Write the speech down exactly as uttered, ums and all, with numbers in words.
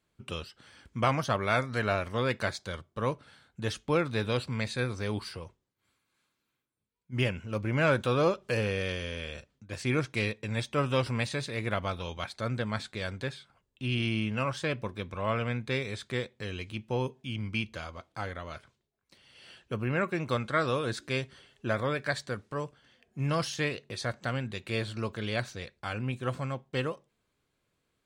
Vamos a hablar de la Rodecaster Pro después de dos meses de uso. Bien, lo primero de todo, eh, deciros que en estos dos meses he grabado bastante más que antes y no lo sé porque probablemente es que el equipo invita a, a grabar. Lo primero que he encontrado es que la Rodecaster Pro no sé exactamente qué es lo que le hace al micrófono, pero